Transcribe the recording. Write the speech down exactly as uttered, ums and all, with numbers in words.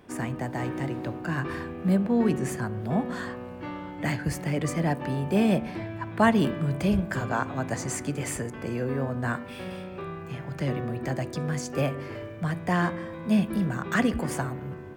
さんいただいたりとか、メボーイズさんのライフスタイルセラピーでやっぱり無添加が私好きですっていうようなお便りもいただきまして、またね、今アリコさん